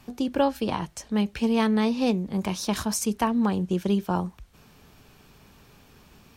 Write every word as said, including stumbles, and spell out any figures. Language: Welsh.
Dibrofiad, mae peiriannau hyn yn gallu achosi damwain ddifrifol.